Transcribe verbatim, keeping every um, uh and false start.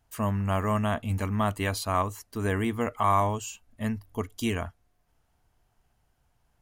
from Narona in Dalmatia south to the river Aoos and Korkyra.